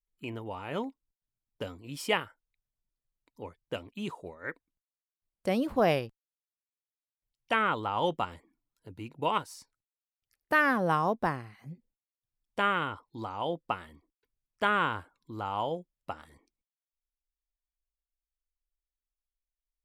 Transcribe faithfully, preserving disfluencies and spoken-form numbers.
in a while, 等一下 or 等一会儿。等一会。大老板 a big boss. 大老板。大老板。大老板。